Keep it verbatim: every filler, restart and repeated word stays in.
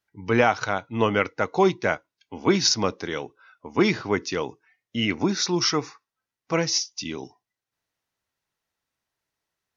Бляха номер такой-то высмотрел, выхватил и, выслушав, простил.